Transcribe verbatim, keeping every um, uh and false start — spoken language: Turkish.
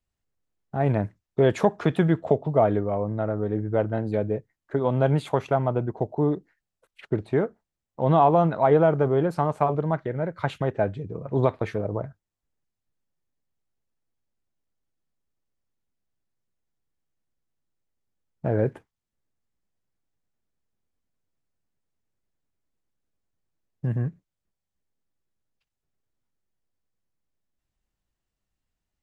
Aynen. Böyle çok kötü bir koku galiba onlara, böyle biberden ziyade. Kö- Onların hiç hoşlanmadığı bir koku çıkartıyor. Onu alan ayılar da böyle sana saldırmak yerine kaçmayı tercih ediyorlar. Uzaklaşıyorlar bayağı. Evet. Hı hı.